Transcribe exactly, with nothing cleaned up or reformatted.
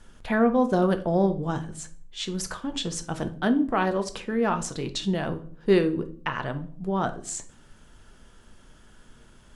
Terrible though it all was, she was conscious of an unbridled curiosity to know who Adam was.